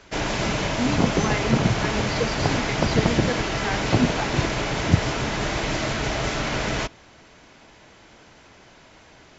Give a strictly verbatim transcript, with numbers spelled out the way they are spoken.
Midway anunció sus intenciones de regresar a su país.